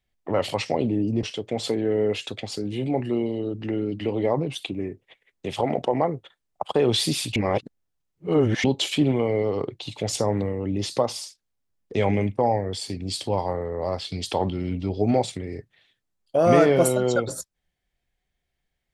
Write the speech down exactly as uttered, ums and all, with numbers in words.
Bah, franchement, il est, il est, je te conseille, euh, je te conseille vivement de le, de le, de le regarder parce qu'il est, il est vraiment pas mal. Après aussi, si tu m'as vu d'autres films euh, qui concernent euh, l'espace et en même temps, euh, c'est une histoire, euh, voilà, c'est une histoire de, de romance, mais, Ah, mais Passage, euh,